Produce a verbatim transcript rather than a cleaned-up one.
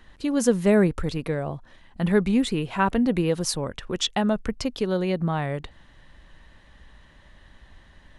He was a very pretty girl, and her beauty happened to be of a sort which Emma particularly admired.